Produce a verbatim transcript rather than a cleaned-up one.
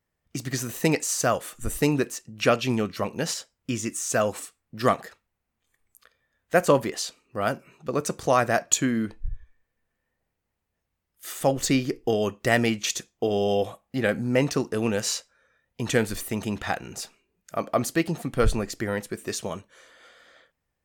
is because the thing itself, the thing that's judging your drunkenness, is itself drunk. That's obvious, right? But let's apply that to faulty or damaged or, you know, mental illness in terms of thinking patterns. I'm, I'm speaking from personal experience with this one.